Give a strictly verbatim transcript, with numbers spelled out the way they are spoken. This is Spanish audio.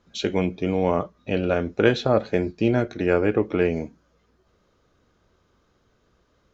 se continúa en la empresa argentina Criadero Klein.